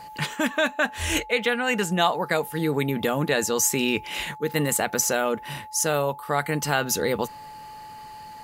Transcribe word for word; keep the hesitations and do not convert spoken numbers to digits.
It generally does not work out for you when you don't, as you'll see within this episode. So Crockett and Tubbs are able